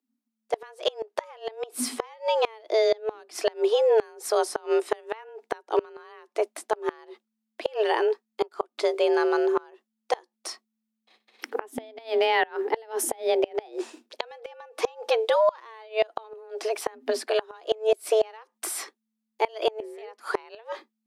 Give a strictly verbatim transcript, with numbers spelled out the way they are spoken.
Det fanns inte heller missfärgningar i magslemhinnan så som förväntat om man har ätit de här pillren en kort tid innan man har dött. Vad säger dig det då? Eller vad säger det dig? Ja, men det man tänker då är ju om hon till exempel skulle ha injicerat eller injicerat själv